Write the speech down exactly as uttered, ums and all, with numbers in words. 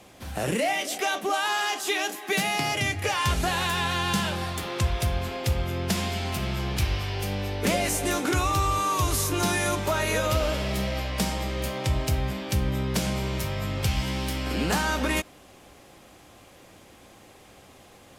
Речка плачет в перекатах, песню грустную поет. На брег...